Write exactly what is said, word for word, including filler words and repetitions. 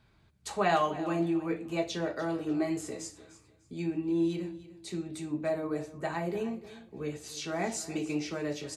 twelve, when you get your early menses, you need to do better with dieting, with stress, making sure that you're